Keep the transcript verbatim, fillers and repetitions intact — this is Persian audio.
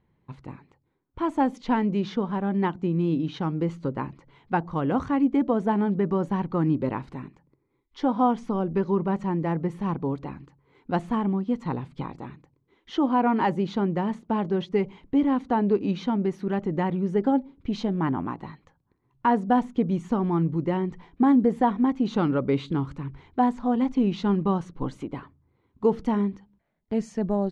رفتند. پس از چندی شوهران نقدینه ایشان بستدند و کالا خریده با زنان به بازرگانی برفتند. چهار سال به غربت اندر به سر بردند و سرمایه تلف کردند. شوهران از ایشان دست برداشته برفتند و ایشان به صورت دریوزگان پیش من آمدند. از بس که بی سامان بودند من به زحمت ایشان را بشناختم و از حالت ایشان باز پرسیدم. گفتند قصه باز